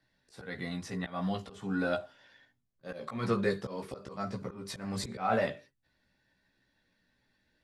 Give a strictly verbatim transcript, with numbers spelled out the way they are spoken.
professore che insegnava molto sul, eh, come ti ho detto, ho fatto canto e produzione musicale